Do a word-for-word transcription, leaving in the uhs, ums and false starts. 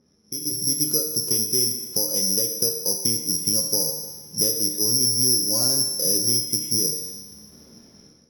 It is difficult to campaign for an elected office in Singapore that is only due once every six years.